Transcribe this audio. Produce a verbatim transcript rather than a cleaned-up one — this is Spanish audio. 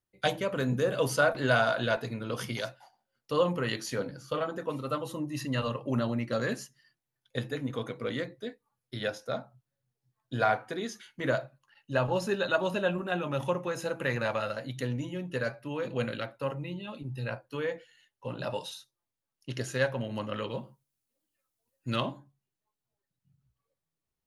Hay que aprender a usar la, la tecnología, todo en proyecciones. Solamente contratamos un diseñador una única vez, el técnico que proyecte, y ya está. La actriz, mira, la voz de la, la voz de la luna a lo mejor puede ser pregrabada y que el niño interactúe, bueno, el actor niño interactúe con la voz y que sea como un monólogo, ¿no?